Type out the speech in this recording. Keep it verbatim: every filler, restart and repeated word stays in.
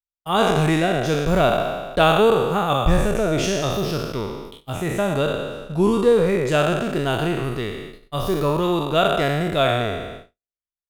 आज घडीला जगभरात टागोर हा अभ्यासाचा विषय असू शकतो, असे सांगत गुरुदेव हे जागतिक नागरिक होते, असे गौरवोद्गार त्यांनी काढले.